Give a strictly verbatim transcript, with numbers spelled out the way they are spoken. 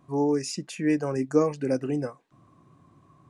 Kosovo est situé dans les gorges de la Drina.